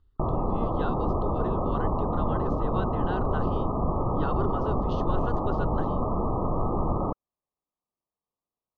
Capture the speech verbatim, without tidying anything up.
तुम्ही या वस्तूवरील वॉरंटीप्रमाणे सेवा देणार नाही यावर माझा विश्वासच बसत नाही.